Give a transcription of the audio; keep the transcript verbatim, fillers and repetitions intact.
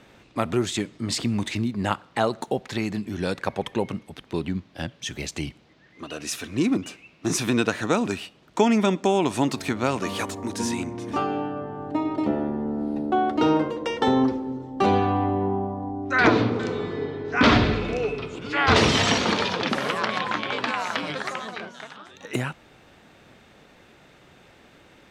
Maar broertje, misschien moet je niet na elk optreden je luid kapot kloppen op het podium. Hè? Suggestie. Maar dat is vernieuwend. Mensen vinden dat geweldig. Koning van Polen vond het geweldig. Je had het moeten zien. Ja.